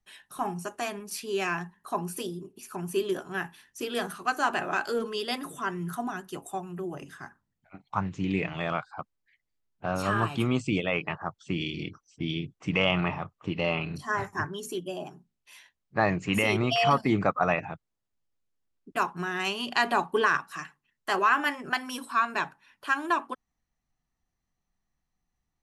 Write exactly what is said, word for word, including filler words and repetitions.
ของสแตนเชียของสีของสีเหลืองอ่ะสีเหลืองเขาก็จะแบบว่าเออมีเล่นควันเข้ามาเกี่ยวข้องด้วยค่ะควันสีเหลืองเลยเหรอครับแล้วแล้วใช่เมื่อกี้มีสีอะไรอีกนะครับสีสีสีแดงไหมครับสีแดงใช่ค่ะมีสีแดงได้สีแดงนี่สีแดง เข้าธีมกับอะไรครับดอกไม้อ่ะดอกกุหลาบค่ะแต่ว่ามันมันมีความแบบทั้งดอกกุ